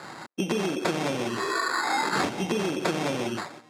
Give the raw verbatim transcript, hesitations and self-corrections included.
D A D A